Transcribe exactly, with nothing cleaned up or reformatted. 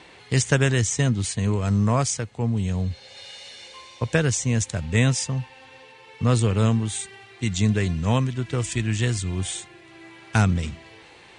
estabelecendo, Senhor, a nossa comunhão. Opera assim esta bênção, nós oramos pedindo em nome do Teu Filho Jesus. Amém.